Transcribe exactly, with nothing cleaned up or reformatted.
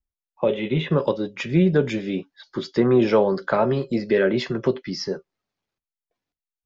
"Chodziliśmy od drzwi do drzwi z pustymi żołądkami i zbieraliśmy podpisy."